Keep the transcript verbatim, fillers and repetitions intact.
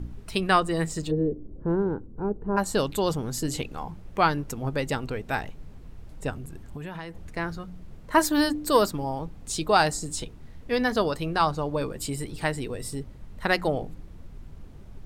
听到这件事就是啊啊，他是有做什么事情哦，不然怎么会被这样对待？这样子，我就还跟他说，他是不是做了什么奇怪的事情？因为那时候我听到的时候，我以为其实一开始以为是他在跟我